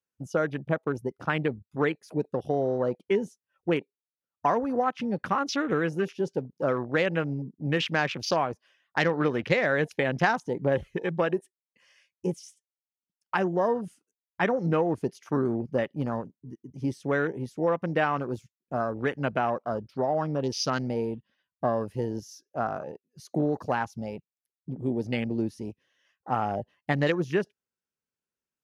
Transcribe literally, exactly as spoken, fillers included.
Sergeant Pepper's that kind of breaks with the whole, like, is, wait, are we watching a concert or is this just a, a random mishmash of songs? I don't really care. It's fantastic, but but it's it's I love. I don't know if it's true that, you know, he swear he swore up and down it was uh, written about a drawing that his son made of his uh, school classmate who was named Lucy, uh, and that it was just